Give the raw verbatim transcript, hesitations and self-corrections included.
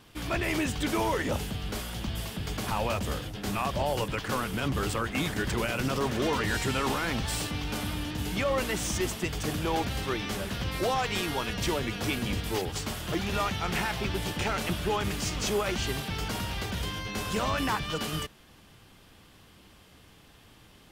My name is Dodoria. However, not all of the current members are eager to add another warrior to their ranks. You're an assistant to Lord Frieza. Why do you want to join the Ginyu Force? Are you, like, unhappy with your current employment situation? You're not looking to